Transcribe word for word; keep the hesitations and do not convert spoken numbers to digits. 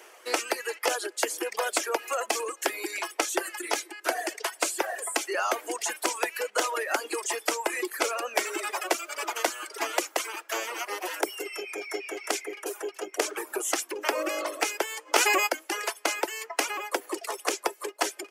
Или да кажа, че сте бачка първо три, четири, пет, шест. Дяволчето вика, давай, ангелчето вика ми. Нека си с това.